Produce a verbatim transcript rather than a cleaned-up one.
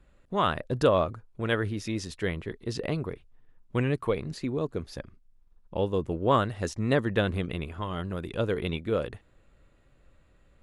Why, a dog, whenever he sees a stranger, is angry. When an acquaintance, he welcomes him, although the one has never done him any harm, nor the other any good.